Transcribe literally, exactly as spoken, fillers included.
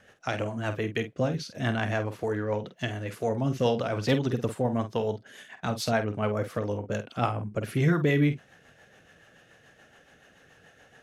I don't have a big place, and I have a four-year-old and a four-month-old. I was able to get the four-month-old outside with my wife for a little bit, um, but if you hear a baby